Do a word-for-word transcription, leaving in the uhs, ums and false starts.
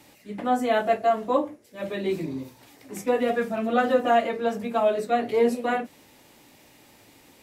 इतना से यहाँ तक का हमको यहाँ पे लिख लिए। इसके बाद यहाँ पे फॉर्मूला जो होता है ए प्लस बी का होल स्क्वायर, ए स्क्वायर